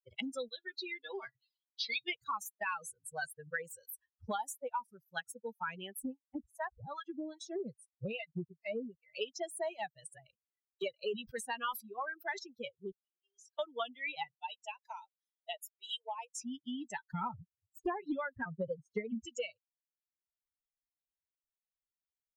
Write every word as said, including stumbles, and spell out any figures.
and delivered to your door. Treatment costs thousands less than braces. Plus, they offer flexible financing and accept eligible insurance. And you can pay with your H S A F S A. Get eighty percent off your impression kit when you use code WONDERY at Byte dot com. That's B Y T E dot com. Start your confidence journey today.